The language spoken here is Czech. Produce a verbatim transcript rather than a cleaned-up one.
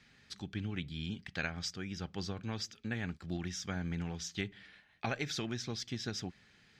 Skupinu lidí, která stojí za pozornost nejen kvůli své minulosti, ale i v souvislosti se sou...